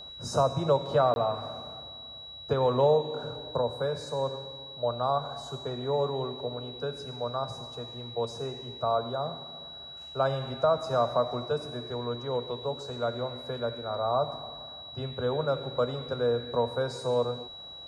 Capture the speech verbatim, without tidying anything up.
Sabino Chiala, teolog, profesor, monah, superiorul comunității monastice din Bosei, Italia, la invitația Facultății de Teologie Ortodoxă Ilarion Felea din Arad, dinpreună cu părintele profesor